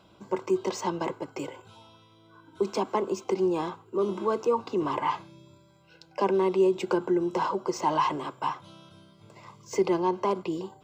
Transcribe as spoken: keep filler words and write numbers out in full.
seperti tersambar petir. Ucapan istrinya membuat Yongki marah, karena dia juga belum tahu kesalahan apa. Sedangkan tadi